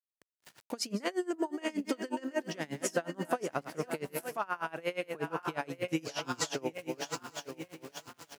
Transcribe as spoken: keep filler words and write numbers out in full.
Così nel momento dell'emergenza non fai altro che fare quello che hai deciso.